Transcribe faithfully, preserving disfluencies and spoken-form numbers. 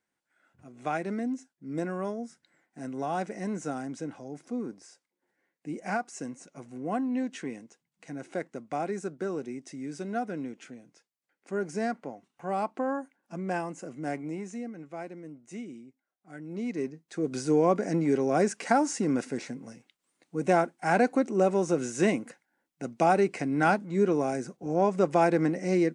of vitamins, minerals, and live enzymes in whole foods. The absence of one nutrient can affect the body's ability to use another nutrient. For example, proper amounts of magnesium and vitamin D are needed to absorb and utilize calcium efficiently. Without adequate levels of zinc, the body cannot utilize all of the vitamin A it